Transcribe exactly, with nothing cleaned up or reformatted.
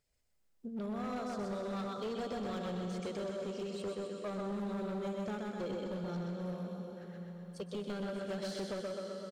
のはそのまあ映画でもあるんですけど、劇場版のあのメタっていうあの石版のフラッシュバッ